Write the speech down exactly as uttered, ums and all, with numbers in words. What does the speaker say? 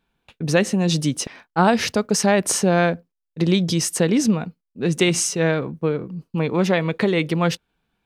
обязательно ждите. А что касается религии и социализма, здесь вы, мои уважаемые коллеги, можете